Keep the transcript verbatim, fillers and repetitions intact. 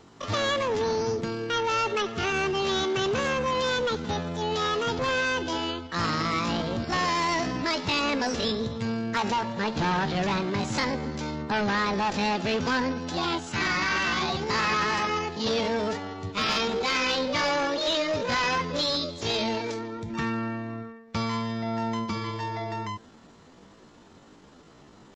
I love my daughter and my son. Oh, I love everyone. Yes, I love you, and I know you love me too.